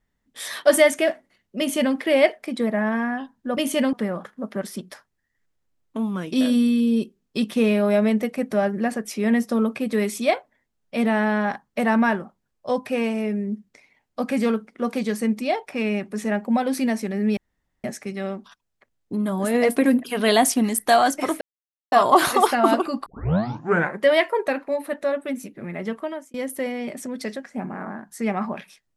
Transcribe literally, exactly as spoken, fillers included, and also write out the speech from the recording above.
O sea, es que me hicieron creer que yo era lo, me hicieron peor, lo peorcito. Oh my God. Y, y que obviamente que todas las acciones, todo lo que yo decía era, era malo. O que, o que yo lo, lo que yo sentía que pues eran como alucinaciones mías, que yo No, est- bebé, est- pero ¿en qué relación estabas, por esta- favor? estaba cucu. Bueno, te voy a contar cómo fue todo al principio. Mira, yo conocí a este, a este muchacho que se llamaba, se llama Jorge.